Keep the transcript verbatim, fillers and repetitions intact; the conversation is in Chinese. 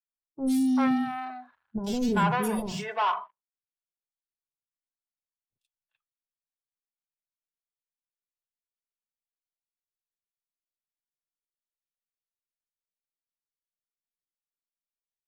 嗯，拿到隐居吧。